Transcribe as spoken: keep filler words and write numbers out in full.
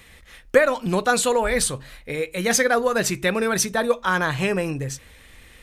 Pero no tan solo eso, eh, ella se gradúa del sistema universitario Ana G. Méndez.